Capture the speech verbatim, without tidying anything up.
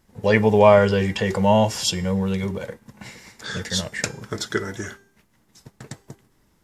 label the wires as you take them off so you know where they go back, if you're not sure. That's a good idea.